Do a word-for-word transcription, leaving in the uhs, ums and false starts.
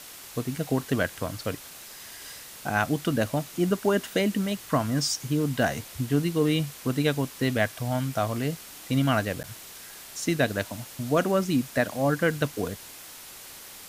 প্রতিজ্ঞা করতে ব্যর্থ হন, সরি। উত্তর দেখো, if the poet fail to make promise he would die. যদি কবি প্রতিজ্ঞা করতে ব্যর্থ হন তাহলে তিনি মারা যাবেন। সি দাগ দেখো, what was it that altered the poet.